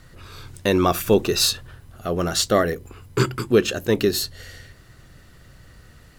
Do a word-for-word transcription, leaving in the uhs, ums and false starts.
and my focus uh, when I started, which I think is